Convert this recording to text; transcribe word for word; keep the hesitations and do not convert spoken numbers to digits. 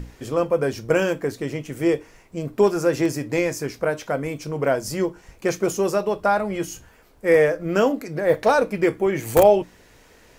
As lâmpadas brancas que a gente vê em todas as residências praticamente no Brasil, que as pessoas adotaram isso. É, não, é claro que depois volta